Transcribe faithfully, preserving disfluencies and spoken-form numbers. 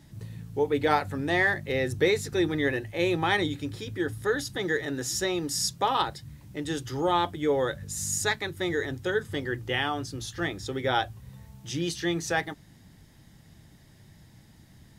What we got from there is basically when you're in an A minor, you can keep your first finger in the same spot and just drop your second finger and third finger down some strings. So we got G string second,